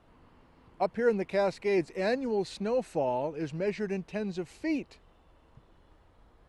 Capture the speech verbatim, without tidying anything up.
Up here in the Cascades, annual snowfall is measured in tens of feet.